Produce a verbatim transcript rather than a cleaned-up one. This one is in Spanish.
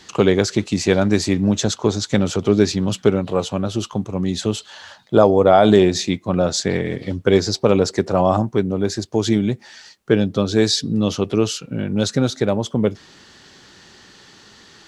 colegas que quisieran decir muchas cosas que nosotros decimos, pero en razón a sus compromisos laborales y con las eh, empresas para las que trabajan, pues no les es posible. Pero entonces nosotros, eh, no es que nos queramos convertir